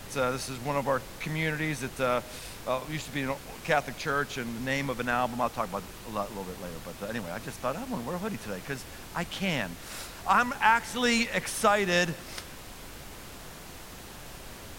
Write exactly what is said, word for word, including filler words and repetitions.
Uh, this is one of our communities that uh, uh, used to be a Catholic church, and the name of an album, I'll talk about a, lot, a little bit later. But uh, anyway, I just thought I want to wear a hoodie today because I can. I'm actually excited